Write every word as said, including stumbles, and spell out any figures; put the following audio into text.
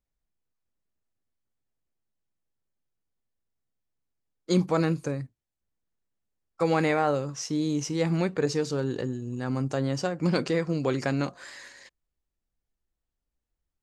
Imponente. Como nevado. Sí, sí, es muy precioso el- el- la montaña esa. Bueno, que es un volcán, ¿no?